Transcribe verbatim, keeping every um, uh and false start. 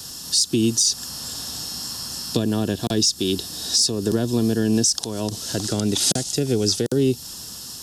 speeds, but not at high speed. So the rev limiter in this coil had gone defective. It was very